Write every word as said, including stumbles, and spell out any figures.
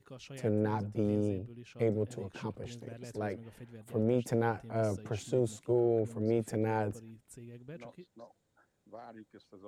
to not be able to accomplish things. Like, for me to not uh, pursue school, for me to not...